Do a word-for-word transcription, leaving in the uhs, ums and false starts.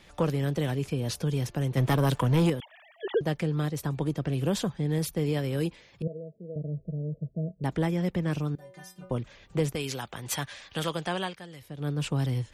coordinó entre Galicia y Asturias para intentar dar con ellos. Da que el mar está un poquito peligroso en este día de hoy y había sido arrastrado hasta la playa de Penarronda en Castropol desde Isla Pancha. Nos lo contaba el alcalde Fernando Suárez.